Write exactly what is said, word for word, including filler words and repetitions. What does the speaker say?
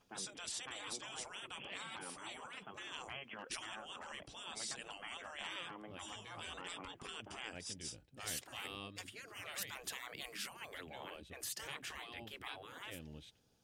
Listen to C B S News Roundup ad-free right now. Join Wondery Plus in the Wondery app or on Apple Podcasts. I can do that. This spring, um, if you'd rather spend time enjoying your lawn instead of trying to keep it alive,